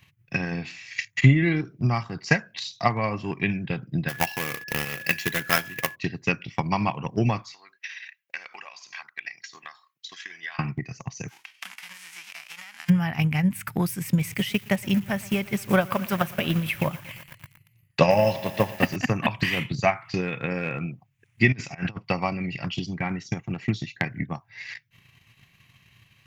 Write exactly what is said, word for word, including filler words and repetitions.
Äh, viel nach Rezept, aber so in der in der Woche, äh, entweder greife ich auf die Rezepte von Mama oder Oma zurück, äh, oder aus dem Handgelenk. So nach so vielen Jahren geht das auch sehr gut. Und können Sie sich erinnern an mal ein ganz großes Missgeschick, das Ihnen passiert ist, oder kommt so was bei Ihnen nicht vor? Doch, doch, doch, das ist dann auch dieser besagte, ähm, Guinness-Eintopf. Da war nämlich anschließend gar nichts mehr von der Flüssigkeit über.